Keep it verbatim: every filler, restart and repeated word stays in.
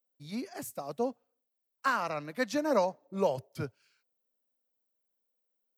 figli è stato Aran, che generò Lot.